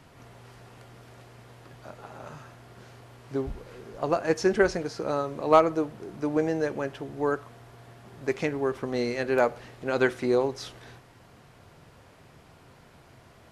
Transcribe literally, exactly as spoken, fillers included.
uh, the, a lot, it's interesting because um, a lot of the, the women that went to work, that came to work for me, ended up in other fields.